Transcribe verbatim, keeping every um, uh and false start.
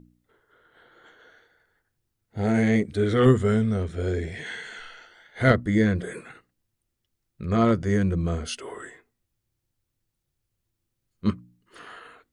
I ain't deserving of a happy ending. Not at the end of my story.